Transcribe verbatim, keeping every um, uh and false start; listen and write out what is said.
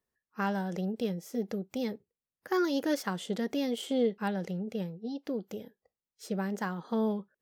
花了 零点四度电，看了一个小时的电视，花了 零点一度电。洗完澡后，